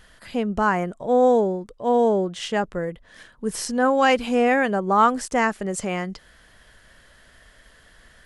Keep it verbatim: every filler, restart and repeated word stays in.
came by an old, old shepherd, with snow-white hair and a long staff in his hand.